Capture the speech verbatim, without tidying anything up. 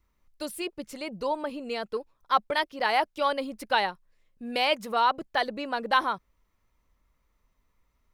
ਤੁਸੀਂ ਪਿਛਲੇ ਦੋ ਮਹੀਨਿਆਂ ਤੋਂ ਆਪਣਾ ਕਿਰਾਇਆ ਕਿਉਂ ਨਹੀਂ ਚੁਕਾਇਆ? ਮੈਂ ਜਵਾਬ ਤਲਬੀ ਮੰਗਦਾ ਹਾਂ।